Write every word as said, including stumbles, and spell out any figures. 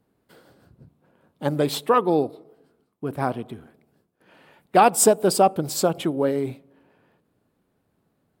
And they struggle with how to do it. God set this up in such a way